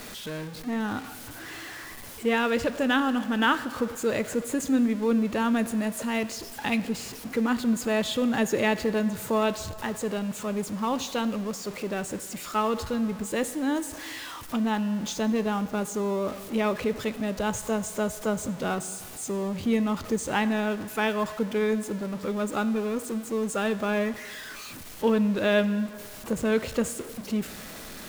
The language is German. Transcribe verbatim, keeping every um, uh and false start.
Schön. Ja. Ja, aber ich habe danach auch nochmal nachgeguckt, so Exorzismen, wie wurden die damals in der Zeit eigentlich gemacht? Und es war ja schon, also er hat ja dann sofort, als er dann vor diesem Haus stand und wusste, okay, da ist jetzt die Frau drin, die besessen ist. Und dann stand er da und war so, ja, okay, bringt mir das, das, das, das und das. So, hier noch das eine Weihrauchgedöns und dann noch irgendwas anderes und so, Salbei. Und ähm, das war wirklich das, die